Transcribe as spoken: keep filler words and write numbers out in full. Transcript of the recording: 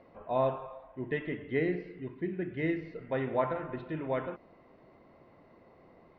or you take a gas, you fill the gas by water, distilled water,